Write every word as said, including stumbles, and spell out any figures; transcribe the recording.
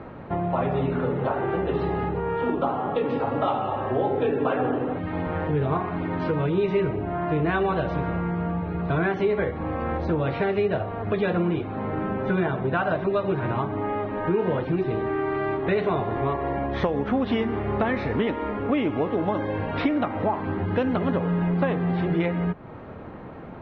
怀着一颗感恩的心，祝党更强大，国更繁荣。入党是我一生中最难忘的时刻，党员身份是我全身的不竭动力。祝愿伟大的中国共产党荣获青春，百爽辉煌。守初心，担使命，为国筑梦，听党话，跟党走，在五青天。